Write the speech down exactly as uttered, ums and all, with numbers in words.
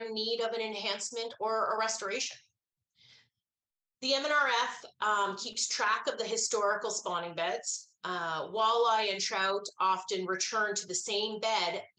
in need of an enhancement or a restoration. The M N R F um, keeps track of the historical spawning beds. Uh, walleye and trout often return to the same bed